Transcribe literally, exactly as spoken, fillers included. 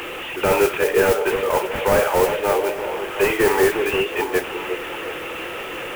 landete er bis auf zwei Ausnahmen regelmäßig in den